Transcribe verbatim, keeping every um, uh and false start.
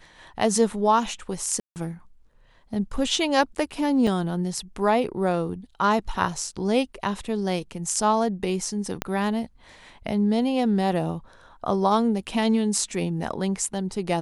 as if washed with silver. And pushing up the cañon on this bright road, I passed lake after lake in solid basins of granite and many a meadow along the canyon stream that links them together.